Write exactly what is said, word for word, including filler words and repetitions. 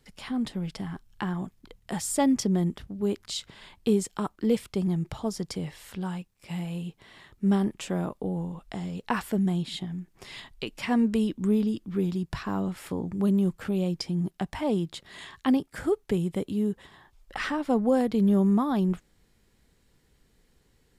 counter it out, a sentiment which is uplifting and positive, like a mantra or a affirmation. It can be really, really powerful when you're creating a page. And it could be that you have a word in your mind